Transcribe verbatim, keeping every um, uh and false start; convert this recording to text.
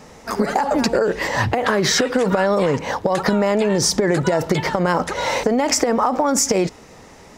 Grabbed her, and I shook her violently while commanding the spirit of death to come out. The next day, I'm up on stage.